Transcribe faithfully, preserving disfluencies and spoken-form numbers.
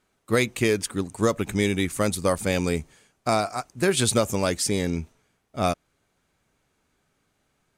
great kids, grew, grew up in the community, friends with our family. Uh, I, there's just nothing like seeing uh,